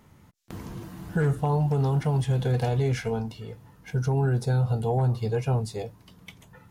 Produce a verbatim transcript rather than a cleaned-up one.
日方不能正确对待历史问题，是中日间很多问题的症结。